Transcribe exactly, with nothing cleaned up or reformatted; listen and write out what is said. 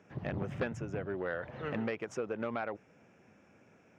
and with fences everywhere, mm-hmm. and make it so that no matter